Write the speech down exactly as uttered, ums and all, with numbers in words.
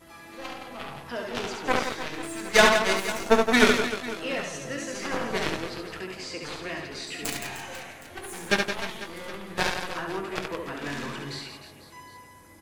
Yes, this is Helen Daniels of twenty-six Randall Street. I want to report my landlord, Lucy.